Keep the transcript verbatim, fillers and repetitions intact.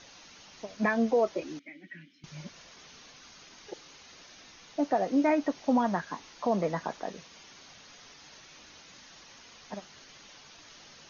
何号店みたいな感じで。だから意外と混まなかった、混んでなかったです。あの